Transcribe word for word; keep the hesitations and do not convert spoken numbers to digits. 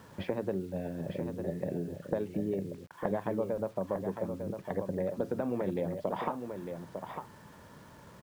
المشاهد ال- ال- القتال فيه حاجة حلوة كده، فبرضه كان من الحاجات اللي هي، بس ده ممل يعني بصراحة.